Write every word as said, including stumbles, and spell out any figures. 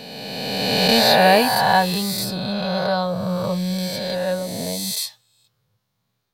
right? Adding to the um, development.